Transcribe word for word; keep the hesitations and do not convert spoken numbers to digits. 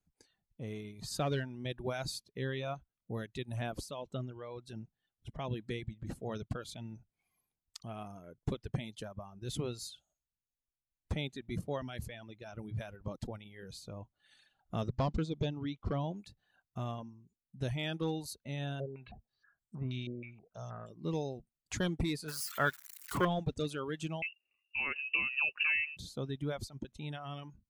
a southern Midwest area where it didn't have salt on the roads and was probably babied before the person uh, put the paint job on. This was painted before my family got it. We've had it about twenty years. So uh, the bumpers have been re-chromed. Um, the handles and the uh, little trim pieces are chrome, but those are original. So they do have some patina on them.